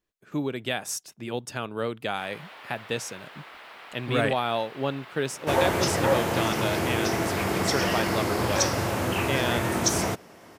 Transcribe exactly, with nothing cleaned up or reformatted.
who would have guessed the Old Town Road guy had this in him? And meanwhile, right. one critic, like I've listened to both Donda and Certified Lover Boy, and